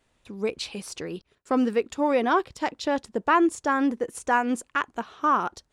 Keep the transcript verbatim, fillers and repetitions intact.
rich history, from the Victorian architecture to the bandstand that stands at the heart